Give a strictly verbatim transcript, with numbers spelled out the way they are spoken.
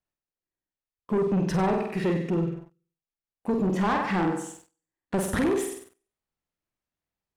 Guten Tag, Gretel. Guten Tag, Hans. Was bringst